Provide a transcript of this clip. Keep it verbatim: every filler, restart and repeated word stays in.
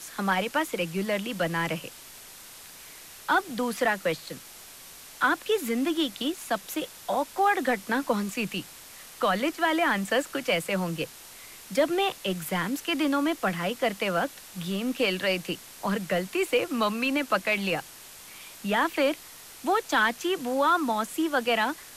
हमारे पास रेगुलरली बना रहे। अब दूसरा क्वेश्चन, आपकी जिंदगी की सबसे ऑकवर्ड घटना कौन सी थी? कॉलेज वाले आंसर्स कुछ ऐसे होंगे, जब मैं एग्जाम्स के दिनों में पढ़ाई करते वक्त गेम खेल रही थी और गलती से मम्मी ने पकड़ लिया। या फिर वो चाची बुआ मौसी वगैरह